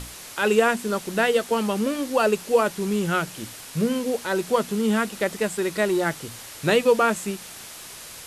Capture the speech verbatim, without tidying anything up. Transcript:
aliasi na kudai ya kwamba Mungu alikuwa atumii haki. Mungu alikuwa atumii haki katika serikali yake. Na hivyo basi